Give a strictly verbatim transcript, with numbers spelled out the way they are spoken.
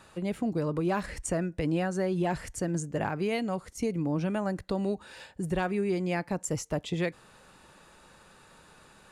nefunguje, lebo ja chcem peniaze, ja chcem zdravie, no chcieť môžeme, len k tomu zdraviu je nejaká cesta. Čiže